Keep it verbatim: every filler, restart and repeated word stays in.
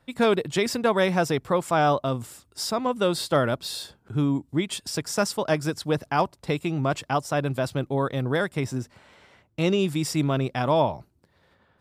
Code, Jason Del Rey has a profile of some of those startups who reach successful exits without taking much outside investment or, in rare cases, any V C money at all.